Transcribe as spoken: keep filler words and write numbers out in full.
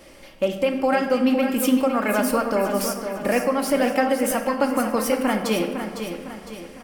El temporal dos mil veinticinco nos rebasó a todos, reconoce el alcalde de Zapopan, Juan José Frangé.